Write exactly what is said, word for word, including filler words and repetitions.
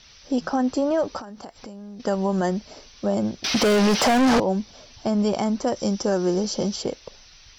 He continued contacting the woman when they returned home and they entered into a relationship.